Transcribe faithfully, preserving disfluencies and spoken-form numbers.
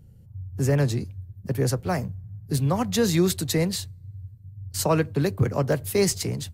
this energy that we are supplying, is not just used to change solid to liquid or that phase change,